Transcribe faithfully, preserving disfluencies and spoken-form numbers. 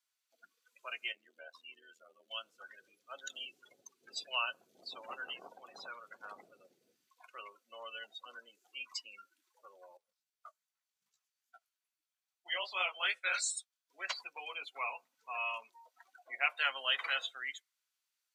But again, your best eaters are the ones that are going to be underneath the slot. So underneath twenty-seven and a half for the for the northerns, underneath eighteen for the walrus. We also have life vests with the boat as well. Um, you have to have a life vest for each